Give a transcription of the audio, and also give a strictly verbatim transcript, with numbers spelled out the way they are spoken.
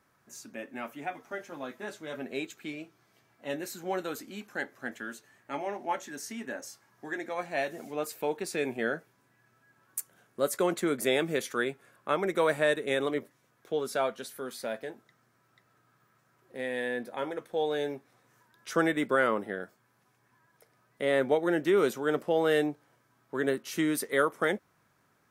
This is a bit. Now if you have a printer like this, we have an H P, and this is one of those e-print printers. And I want, want you to see this. We're going to go ahead and well, let's focus in here. Let's go into exam history. I'm going to go ahead and let me pull this out just for a second. And I'm going to pull in Trinity Brown here. And what we're going to do is we're going to pull in, we're going to choose AirPrint.